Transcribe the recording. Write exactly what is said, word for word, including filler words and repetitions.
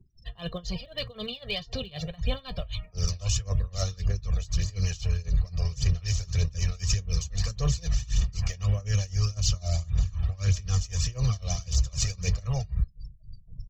al consejero de Economía de Asturias, Graciano Latorre. No se va a aprobar el decreto de restricciones eh, cuando finalice el treinta y uno de diciembre de dos mil catorce y que no va a haber ayudas a, no va a haber financiación a la extracción de carbón.